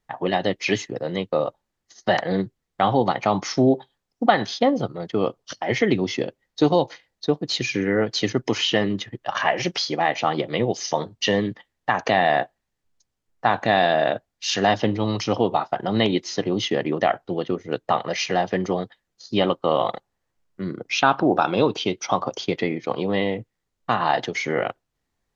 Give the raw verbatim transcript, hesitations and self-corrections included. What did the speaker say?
买回来的止血的那个粉，然后晚上铺铺半天，怎么就还是流血？最后最后其实其实不深，就还是皮外伤，也没有缝针，大概大概十来分钟之后吧，反正那一次流血有点多，就是等了十来分钟，贴了个嗯纱布吧，没有贴创可贴这一种，因为怕就是